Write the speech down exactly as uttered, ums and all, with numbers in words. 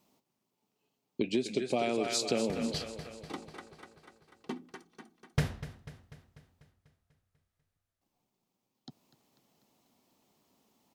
We're just a pile of stones.